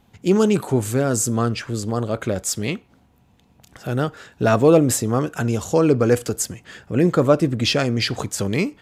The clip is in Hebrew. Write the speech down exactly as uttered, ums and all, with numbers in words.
אם אני קובע זמן שהוא זמן רק לעצמי, לעבוד על משימה, אני יכול לבלף את עצמי. אבל אם קבעתי פגישה עם מישהו חיצוני,